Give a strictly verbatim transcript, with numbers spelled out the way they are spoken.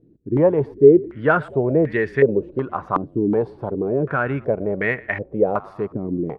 Real estate یا سونے جیسے مشکل اثاثوں میں سرمایہ کاری کرنے میں احتیاط سے کام لیں۔